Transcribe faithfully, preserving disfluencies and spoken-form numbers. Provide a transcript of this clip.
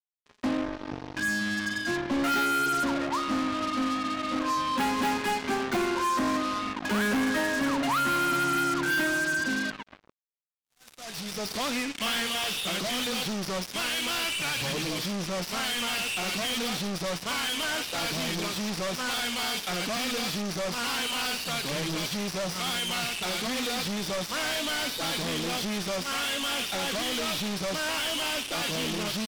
Jesus, call him my master, call him Jesus, my master, call him Jesus, my master, call him Jesus, my master, call him Jesus, my master, call him Jesus, my master, call him Jesus, my master, call him Jesus, my master, call him Jesus, my master, call him Jesus, my master, call him Jesus.